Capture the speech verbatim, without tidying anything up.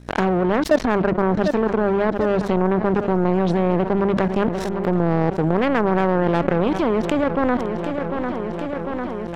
Algunas, al reconocerse el otro día pues en un encuentro con medios de, de comunicación como, como un enamorado de la provincia, y es que ya conoce, es que ya conoce, es que ya conoce.